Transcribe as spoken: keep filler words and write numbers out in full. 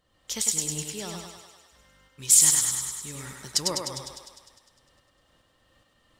Kiss made me feel, Miseta, you're adorable.